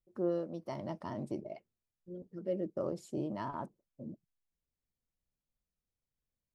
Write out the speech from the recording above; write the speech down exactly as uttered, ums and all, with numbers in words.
くみたいな感じで、食べると美味しいなって。